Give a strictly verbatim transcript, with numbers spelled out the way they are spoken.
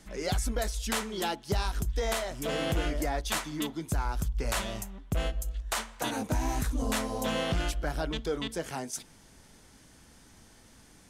Яасан байс ч юм яг яах вэ? Яаж чи юуг заах вэ? Дараа байх мó ч байхаар нүдээр үзэх ханс